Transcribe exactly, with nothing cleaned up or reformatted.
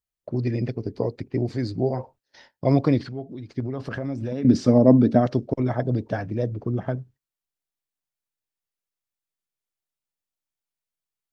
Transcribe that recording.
الكود اللي انت كنت بتقعد تكتبه في اسبوع، او ممكن يكتبوا يكتبوا له في خمس دقائق بالثغرات بتاعته بكل حاجه، بالتعديلات بكل حاجه.